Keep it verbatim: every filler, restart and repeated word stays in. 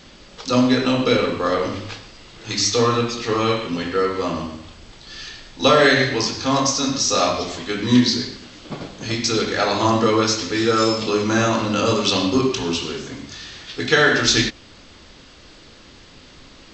Don't get no better, bro. He started up the truck and we drove on. Larry was a constant disciple for good music. He took Alejandro Escovedo, Blue Mountain, and others on book tours with him. The characters he